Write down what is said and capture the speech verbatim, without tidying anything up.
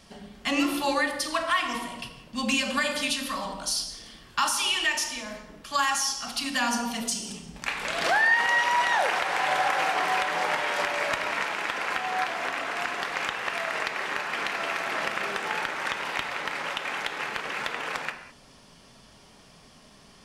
and move forward to what I will think will be a bright future for all of us. I'll see you next year, class of two thousand fifteen.